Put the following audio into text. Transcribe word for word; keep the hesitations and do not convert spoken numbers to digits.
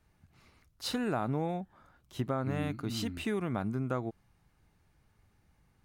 칠 나노 기반의 음, 그 씨피유를 만든다고